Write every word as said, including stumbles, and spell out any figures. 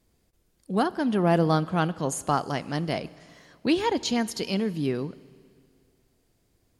Welcome to Ride Along Chronicles Spotlight Monday. We had a chance to interview